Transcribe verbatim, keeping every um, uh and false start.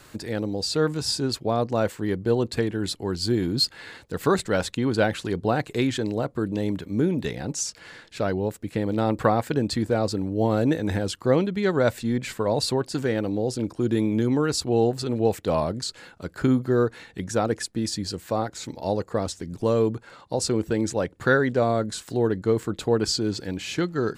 Animal Services, wildlife rehabilitators, or zoos. Their first rescue was actually a black Asian leopard named Moondance. Shy Wolf became a nonprofit in two thousand one and has grown to be a refuge for all sorts of animals, including numerous wolves and wolf dogs, a cougar, exotic species of fox from all across the globe, also things like prairie dogs, Florida gopher tortoises, and sugar